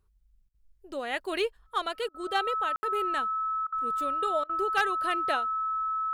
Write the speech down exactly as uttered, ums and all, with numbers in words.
দয়া করে আমাকে গুদামে পাঠাবেন না। প্রচণ্ড অন্ধকার ওখানটা।